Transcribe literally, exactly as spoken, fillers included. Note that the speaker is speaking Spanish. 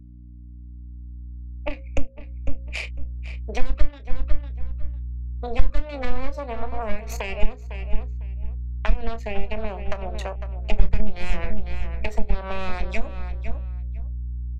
Yo con, yo con, yo con, yo con mi novio solemos ver series, series, series. Hay una serie que me gusta mucho, que no terminé de ver, que se llama Yo, Yo, Yo.